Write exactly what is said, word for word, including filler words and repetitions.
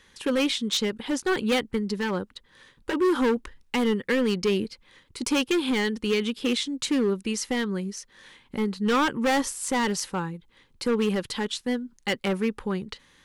This relationship has not yet been developed, but we hope, at an early date, to take in hand the education too of these families, and not rest satisfied till we have touched them at every point.